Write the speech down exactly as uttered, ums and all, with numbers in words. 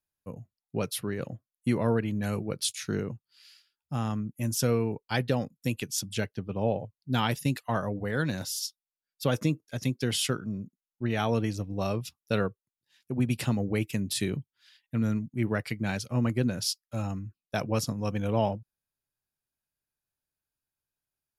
what's real. You already know what's true. Um, and so I don't think it's subjective at all. Now, I think our awareness, so I think, I think there's certain realities of love that are, that we become awakened to. And then we recognize, oh my goodness, um, that wasn't loving at all.